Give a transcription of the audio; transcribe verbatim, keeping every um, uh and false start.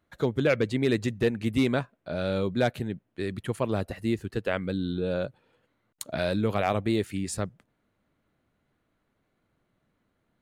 حكوا بلعبة جميلة جدا قديمة ولكن بتوفر لها تحديث وتدعم اللغة العربية في سب